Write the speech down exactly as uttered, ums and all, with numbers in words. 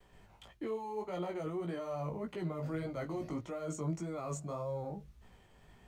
Yo, Kalagarudia. Okay, my friend, I go to try something else now.